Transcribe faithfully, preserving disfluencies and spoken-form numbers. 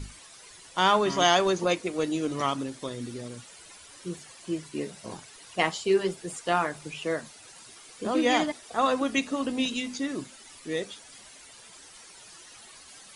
I always like. I always liked it when you and Robin are playing together. He's he's beautiful. Cashew is the star for sure. Did oh yeah. Oh, it would be cool to meet you too, Rich.